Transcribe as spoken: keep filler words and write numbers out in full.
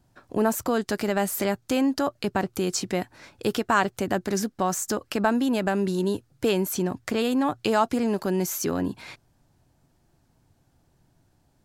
Un ascolto che deve essere attento e partecipe e che parte dal presupposto che bambini e bambini pensino, creino e operino connessioni